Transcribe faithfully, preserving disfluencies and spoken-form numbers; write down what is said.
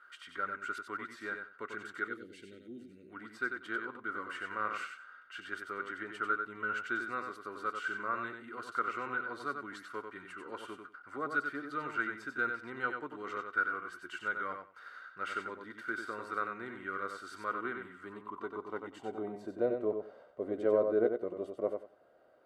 ścigany przez policję, po czym skierował się na główną ulicę, gdzie odbywał się marsz. trzydziestodziewięcioletni mężczyzna został zatrzymany i oskarżony o zabójstwo pięciu osób. Władze twierdzą, że incydent nie miał podłoża terrorystycznego. Nasze modlitwy są z rannymi oraz zmarłymi w wyniku tego tragicznego incydentu, powiedziała dyrektor do spraw